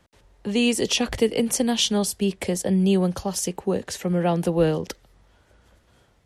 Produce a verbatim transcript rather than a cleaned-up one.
These attracted international speakers and new and classic works from around the world.